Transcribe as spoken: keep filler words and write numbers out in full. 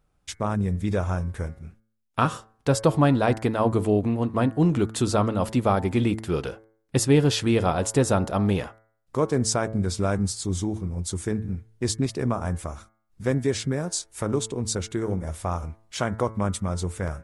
Spanien wieder heilen könnten. Ach, dass doch mein Leid genau gewogen und mein Unglück zusammen auf die Waage gelegt würde. Es wäre schwerer als der Sand am Meer. Gott in Zeiten des Leidens zu suchen und zu finden, ist nicht immer einfach. Wenn wir Schmerz, Verlust und Zerstörung erfahren, scheint Gott manchmal so fern.